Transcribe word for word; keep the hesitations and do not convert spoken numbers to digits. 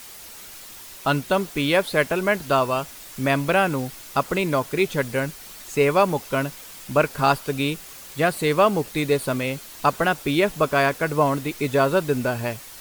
ਅੰਤਮ P F settlement ਦਾਅਵਾ ਮੈਂਬਰਾਂ ਨੂੰ ਆਪਣੀ ਨੌਕਰੀ ਛੱਡਣ, ਸੇਵਾ ਮੁੱਕਣ, ਬਰਖਾਸਤਗੀ ਜਾਂ ਸੇਵਾਮੁਕਤੀ ਦੇ ਸਮੇਂ ਆਪਣਾ ਪੀ ਐਫ ਬਕਾਇਆ ਕਢਵਾਉਣ ਦੀ ਇਜਾਜ਼ਤ ਦਿੰਦਾ ਹੈ।